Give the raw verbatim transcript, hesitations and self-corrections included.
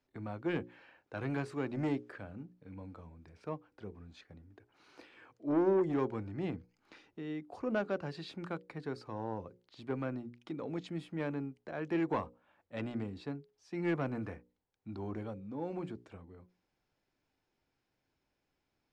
음악을 다른 가수가 리메이크한 음원 가운데서 들어보는 시간입니다. 오일오 번님이 이 코로나가 다시 심각해져서 집에만 있기 너무 심심해하는 딸들과 애니메이션 싱을 봤는데 노래가 너무 좋더라고요.